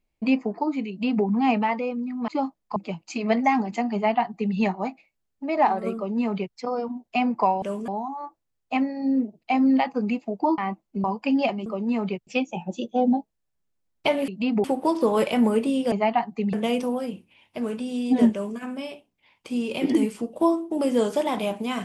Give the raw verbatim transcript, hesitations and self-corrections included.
Đi Phú Quốc thì định đi bốn ngày ba đêm nhưng mà chưa, còn kiểu chị vẫn đang ở trong cái giai đoạn tìm hiểu ấy. Không biết là ở đấy Ừ, có nhiều điểm chơi không? Em có, đúng. có em em đã từng đi Phú Quốc và có kinh nghiệm thì có nhiều điểm chia sẻ với chị thêm ấy. Em đi đi bốn Phú Quốc rồi, em mới đi cái gần giai đoạn tìm hiểu. gần đây thôi. Em mới đi Ừ. đợt đầu năm ấy. Thì em thấy Phú Quốc bây giờ rất là đẹp nha.